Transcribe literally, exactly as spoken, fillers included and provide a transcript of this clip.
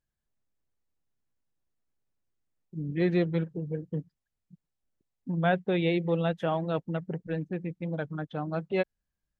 जी जी बिल्कुल बिल्कुल। मैं तो यही बोलना चाहूंगा, अपना प्रेफरेंसेस इसी में रखना चाहूंगा कि